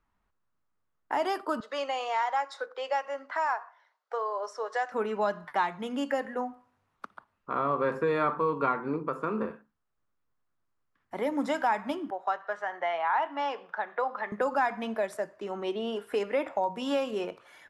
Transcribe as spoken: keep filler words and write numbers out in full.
अरे कुछ भी नहीं यार, आज छुट्टी का दिन था तो सोचा थोड़ी बहुत गार्डनिंग ही कर लूं। हाँ, वैसे आपको गार्डनिंग पसंद है? अरे मुझे गार्डनिंग बहुत पसंद है यार, मैं घंटों घंटों गार्डनिंग कर सकती हूँ, मेरी फेवरेट हॉबी है ये।